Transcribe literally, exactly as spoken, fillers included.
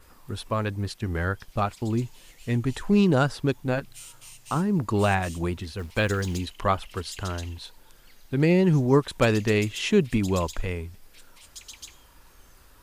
responded Mister Merrick thoughtfully. "And between us, McNutt, I'm glad wages are better in these prosperous times. The man who works by the day should be well paid.